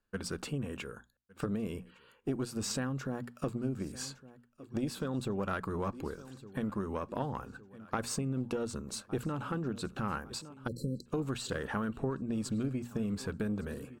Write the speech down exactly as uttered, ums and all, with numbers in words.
But as a teenager, for me, it was the soundtrack of movies. These films are what I grew up with and grew up on. I've seen them dozens, if not hundreds of times. I can't overstate how important these movie themes have been to me.